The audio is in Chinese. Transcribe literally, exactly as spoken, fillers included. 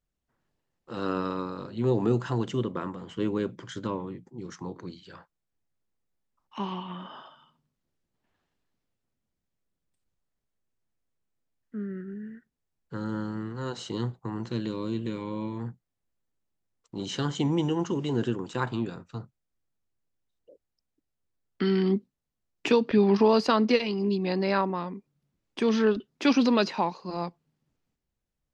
呃，因为我没有看过旧的版本，所以我也不知道有什么不一样。啊，嗯，嗯，那行，我们再聊一聊，你相信命中注定的这种家庭缘分？嗯，就比如说像电影里面那样吗？就是就是这么巧合。